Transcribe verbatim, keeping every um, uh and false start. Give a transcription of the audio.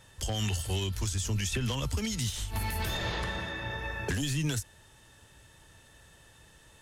prendre possession du ciel dans l'après-midi. L'usine